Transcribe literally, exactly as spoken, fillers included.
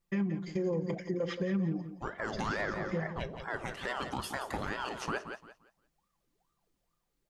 أفلام وكده وبكتب أفلام ومسلسلات يعني.